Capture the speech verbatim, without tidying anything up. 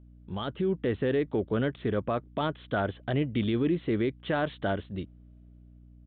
Matthew टेसेरे coconut सिरपाक पांच stars आनी delivery सेवेक चार स्टार्स दी.